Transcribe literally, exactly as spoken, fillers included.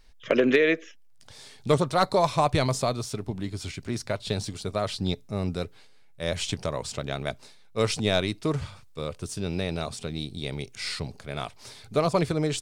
Faleminderit. Doktor Trako, hapja ambasadës së Republikës së Shqipërisë ka qenë sigurisht thash një ëndër e shqiptarë australianëve. Është një arritur për të cilën ne në Australi jemi shumë krenar. Do na thoni fillimisht